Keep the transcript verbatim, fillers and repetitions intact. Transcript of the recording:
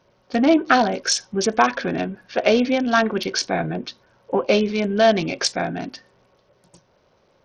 The name ALEX was a backronym for Avian Language Experiment or Avian Learning Experiment.